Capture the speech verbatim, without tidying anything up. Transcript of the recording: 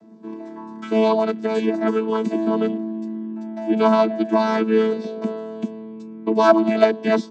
So I want to tell you, everyone's coming. You know how the time is. But why would you let this